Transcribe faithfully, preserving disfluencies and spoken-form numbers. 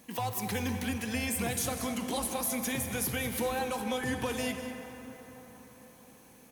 Die Warzen können Blinde lesen, ein Schlag und du brauchst Photosynthese, deswegen vorher nochmal überlegen.